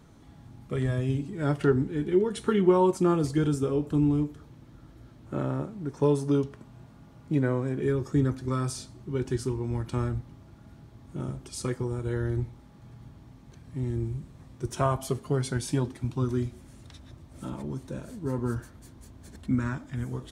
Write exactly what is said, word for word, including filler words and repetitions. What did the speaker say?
But yeah, you, after it, it works pretty well. It's not as good as the open loop. Uh, the closed loop, you know, it, it'll clean up the glass, but it takes a little bit more time uh, to cycle that air in. And the tops, of course, are sealed completely uh, with that rubber mat, and it works